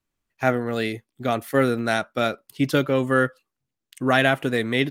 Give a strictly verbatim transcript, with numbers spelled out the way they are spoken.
haven't really gone further than that. But he took over right after they made